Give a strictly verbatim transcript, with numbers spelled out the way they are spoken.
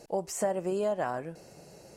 observerar